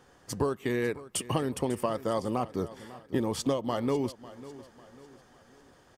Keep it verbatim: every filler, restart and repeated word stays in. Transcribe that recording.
It's Burkhead, one hundred twenty-five thousand, not to, you know, snub my nose.